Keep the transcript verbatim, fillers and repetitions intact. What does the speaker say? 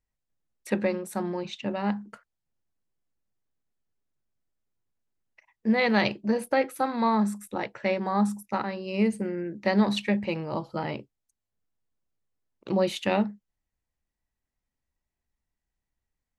to bring some moisture back. No, like there's like some masks, like clay masks that I use, and they're not stripping of like moisture.